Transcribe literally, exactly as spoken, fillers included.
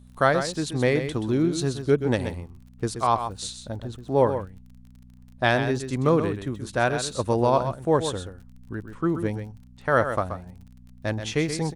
Christ is made to lose his good name, his office, and his glory, and is demoted to the status of a law enforcer, reproving, terrifying, and chasing